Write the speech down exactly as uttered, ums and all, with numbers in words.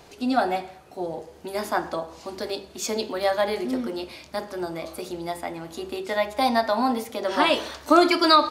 的にはねこう皆さんと本当に一緒に盛り上がれる曲になったので、うん、ぜひ皆さんにも聴いていただきたいなと思うんですけども、はい、この曲の